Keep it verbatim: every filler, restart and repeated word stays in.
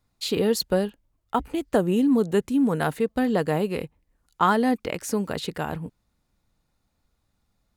Shares پر اپنے طویل مدتی منافع پر لگائے گئے اعلی ٹیکسوں کا شکار ہوں۔